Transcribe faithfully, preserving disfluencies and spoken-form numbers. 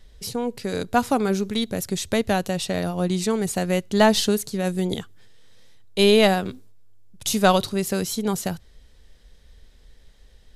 Que parfois, moi, j'oublie parce que je ne suis pas hyper attachée à la religion, mais ça va être la chose qui va venir. Et euh, tu vas retrouver ça aussi dans certains...